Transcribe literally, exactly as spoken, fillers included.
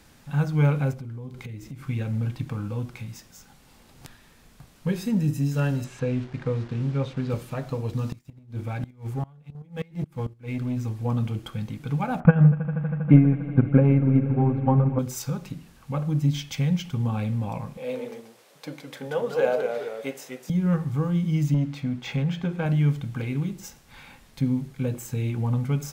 as well as the load case if we had multiple load cases. We've seen this design is safe because the inverse reserve factor was not exceeding the value of one, and we made it for a blade width of one hundred twenty. But what happened if the blade width was one hundred thirty? What would this change to my model? And to, to, to know that, uh, it's, it's here very easy to change the value of the blade width to, let's say, one hundred